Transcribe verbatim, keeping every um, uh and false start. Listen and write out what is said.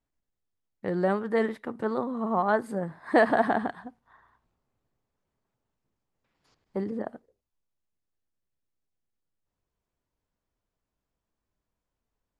Eu lembro dele de cabelo rosa. Ele...